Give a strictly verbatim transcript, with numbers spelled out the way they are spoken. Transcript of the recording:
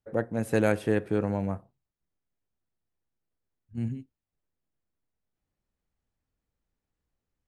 Bak mesela şey yapıyorum ama. Hı hı.